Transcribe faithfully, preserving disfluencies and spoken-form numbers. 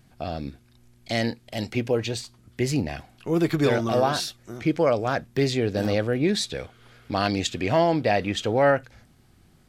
Um, and and people are just busy now. Or they could be a lot. Yeah. People are a lot busier than yeah. they ever used to. Mom used to be home. Dad used to work.